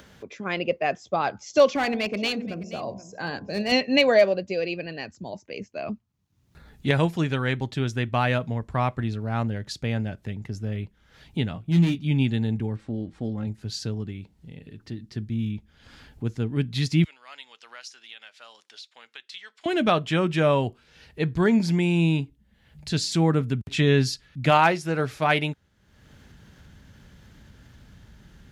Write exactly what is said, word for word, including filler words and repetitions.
trying to get that spot, still trying to make a name for themselves. Uh, and, and they were able to do it even in that small space, though. Yeah, hopefully they're able to, as they buy up more properties around there, expand that thing, because they, you know, you need you need an indoor full full length facility to to be with the just even running with the rest of the N F L at this point. But to your point about JoJo, it brings me to sort of the bitches, guys that are fighting